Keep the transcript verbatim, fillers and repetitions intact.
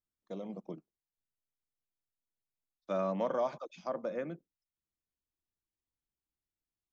الكلام ده كله. فمره واحده الحرب قامت.